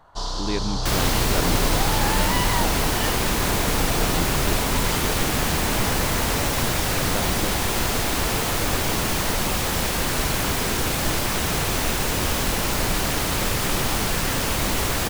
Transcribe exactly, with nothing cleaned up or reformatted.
ler muito bem.